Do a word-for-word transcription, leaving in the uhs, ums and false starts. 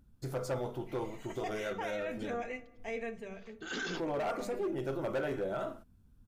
Ci facciamo tutto, tutto verde. Hai ragione, hai ragione. Colorato, sai che mi hai dato una bella idea?